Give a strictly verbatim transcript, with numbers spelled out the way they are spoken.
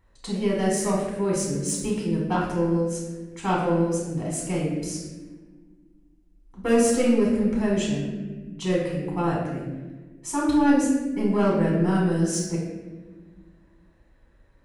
to hear their soft voices speaking of battles, travels, and escapes, boasting with composure, joking quietly, sometimes in well-bred murmurs,